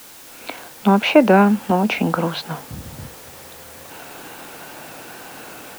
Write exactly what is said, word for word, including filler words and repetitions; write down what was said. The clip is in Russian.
ну вообще да но очень грустно